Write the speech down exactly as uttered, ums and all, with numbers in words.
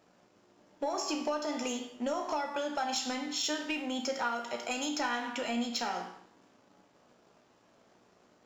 Most importantly, no corporal punishment should be meted out at any time to any child.